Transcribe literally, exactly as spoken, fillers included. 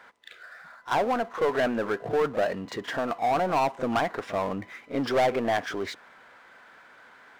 I want to program the record button to turn on and off the microphone and drag a naturally